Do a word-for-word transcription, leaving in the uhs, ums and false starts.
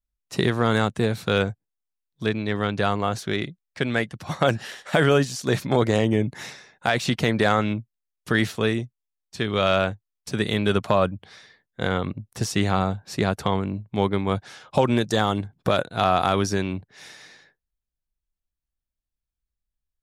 to everyone out there for letting everyone down last week. Couldn't make the pod. I really just left Morg hanging. I actually came down briefly to uh, to the end of the pod um, to see how see how Tom and Morgan were holding it down. But uh, I was in